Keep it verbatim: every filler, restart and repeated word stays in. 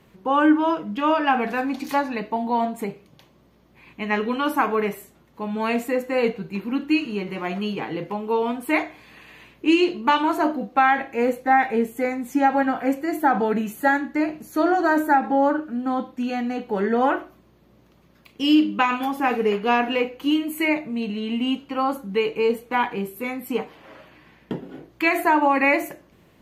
Polvo, yo la verdad, mis chicas, le pongo once. En algunos sabores, como es este de Tutti Frutti y el de vainilla, le pongo once. Y vamos a ocupar esta esencia, bueno, este saborizante, solo da sabor, no tiene color. Y vamos a agregarle quince mililitros de esta esencia. ¿Qué sabor es?